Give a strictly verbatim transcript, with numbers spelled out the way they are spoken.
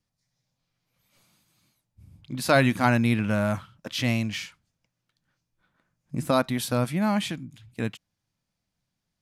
You decided you kind of needed a, a change. You thought to yourself, you know, I should get a